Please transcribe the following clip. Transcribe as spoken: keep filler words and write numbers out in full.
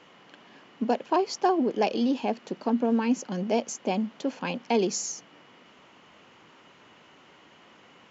but Five Star would likely have to compromise on that stand to find Alice